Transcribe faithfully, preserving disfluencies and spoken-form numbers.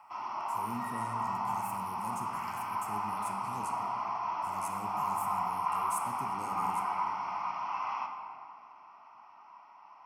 Carrying Crown and the Pathfinder Adventure Path are trademarks of Paizo. Paizo, Pathfinder, their respective logos